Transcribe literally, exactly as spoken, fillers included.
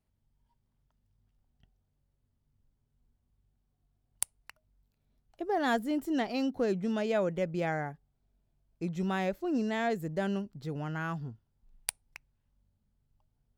Ebe na azinti na enko adwuma ya oda biara. Adwumayefo nyinaa zeda no gye won aho.